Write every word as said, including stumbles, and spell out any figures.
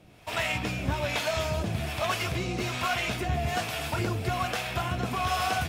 Maybe how we love, when you beat your buddy dead, when you go and find the bar,